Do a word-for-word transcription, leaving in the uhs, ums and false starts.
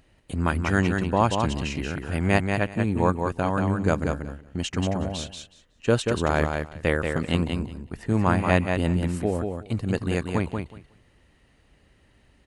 In my journey to Boston this year, I met at New York with our new governor, Mister Morris, just arrived there from England, with whom I had been before intimately acquainted.